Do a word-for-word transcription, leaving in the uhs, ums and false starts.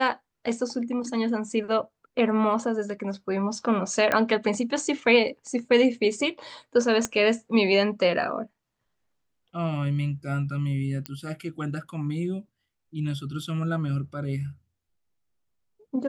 estos últimos años han sido hermosas desde que nos pudimos conocer, aunque al principio sí fue, sí fue difícil. Tú sabes que eres mi vida entera ahora. Ay, me encanta mi vida. Tú sabes que cuentas conmigo y nosotros somos la mejor pareja. Yo